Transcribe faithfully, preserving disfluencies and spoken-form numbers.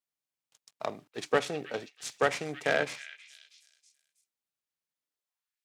Um, expression uh, expression cache.